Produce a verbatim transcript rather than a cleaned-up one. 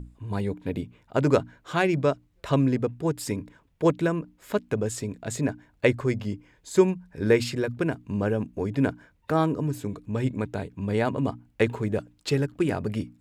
ꯃꯥꯌꯣꯛꯅꯔꯤ ꯑꯗꯨꯒ ꯍꯥꯏꯔꯤꯕ ꯊꯝꯂꯤꯕ ꯄꯣꯠꯁꯤꯡ ꯄꯣꯠꯂꯝ ꯐꯠꯇꯕꯁꯤꯡ ꯑꯁꯤꯅ ꯑꯩꯈꯣꯏꯒꯤ ꯁꯨꯝ ꯂꯩꯁꯤꯜꯂꯛꯄꯅ ꯃꯔꯝ ꯑꯣꯏꯗꯨꯅ ꯀꯥꯡ ꯑꯃꯁꯨꯡ ꯃꯍꯤꯛ ꯃꯇꯥꯏ ꯃꯌꯥꯝ ꯑꯃ ꯑꯩꯈꯣꯏꯗ ꯆꯦꯜꯂꯛꯄ ꯌꯥꯕꯒꯤ